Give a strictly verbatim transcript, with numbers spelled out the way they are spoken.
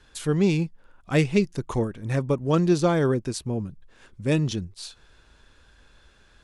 As for me, I hate the court and have but one desire at this moment, vengeance.